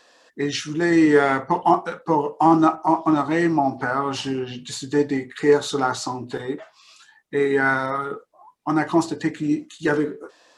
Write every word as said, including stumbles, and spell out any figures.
Et je voulais, euh, pour, pour honorer mon père, j'ai décidé d'écrire sur la santé. Et euh, on a constaté qu'il y avait